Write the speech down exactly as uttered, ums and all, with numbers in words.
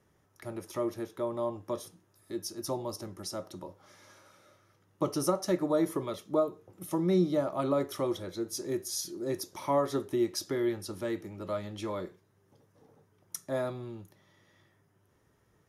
kind of throat hit going on, but it's it's almost imperceptible. But does that take away from it? Well, for me, yeah, I like throat hit. It's it's it's part of the experience of vaping that I enjoy. Um,